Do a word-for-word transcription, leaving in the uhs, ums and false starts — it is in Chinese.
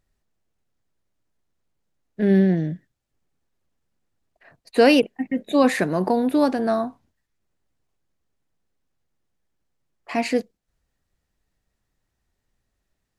嗯，所以他是做什么工作的呢？他是